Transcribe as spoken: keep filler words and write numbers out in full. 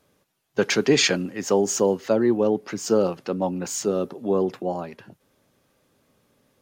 The tradition is also very well preserved among the Serb worldwide.